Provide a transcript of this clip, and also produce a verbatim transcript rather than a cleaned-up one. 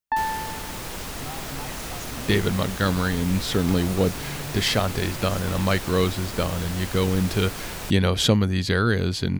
David Montgomery and certainly what Deshaunte's done and a Mike Rose has done, and you go into, you know, some of these areas and